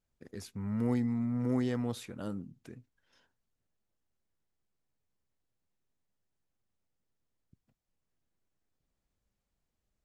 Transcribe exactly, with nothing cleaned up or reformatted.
Es muy, muy emocionante.